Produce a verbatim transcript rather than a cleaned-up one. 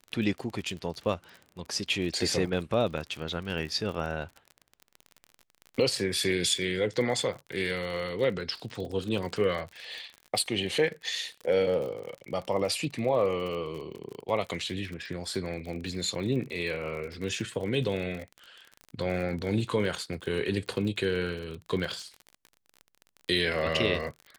tous les coups que tu ne tentes pas. Donc si tu C'est ça. t'essayes même pas, bah tu vas jamais réussir à... Là, c'est c'est c'est exactement ça. Et euh, ouais, bah du coup, pour revenir un peu à, à ce que j'ai fait, euh, bah par la suite, moi, euh, voilà, comme je t'ai dit, je me suis lancé dans, dans le business en ligne et euh, je me suis formé dans dans dans l'e-commerce, donc euh, électronique euh, commerce. Et Ok. euh,